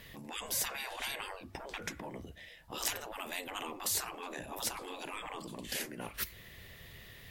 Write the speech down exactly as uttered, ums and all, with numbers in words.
வம்சமே ஒரே நாளில் புண்பற்று போனது. அதிர்ந்து போன வேங்கடர் அவசரமாக அவசரமாக ராமநாதபுரம் திரும்பினார்.